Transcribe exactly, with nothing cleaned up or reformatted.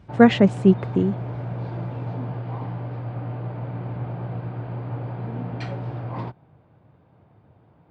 Fresh I seek thee.